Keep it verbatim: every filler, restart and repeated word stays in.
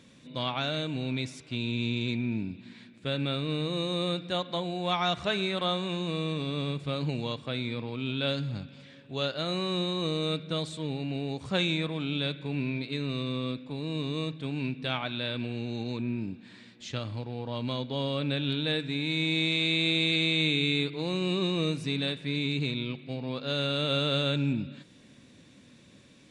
طعام مسكين فمن تطوع خيرا فهو خير له وأن تصوموا خير لكم إن كنتم تعلمون شهر رمضان الذي أنزل فيه القرآن